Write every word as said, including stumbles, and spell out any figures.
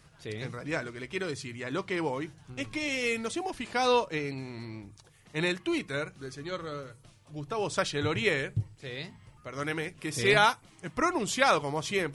Sí. En realidad, lo que le quiero decir y a lo que voy mm. es que nos hemos fijado en, en el Twitter del señor Gustavo Salle-Laurier, sí. perdóneme, que sí. se ha pronunciado, como siempre,